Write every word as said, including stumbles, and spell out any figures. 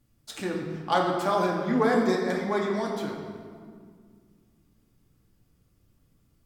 him, I would tell him, you end it any way you want to.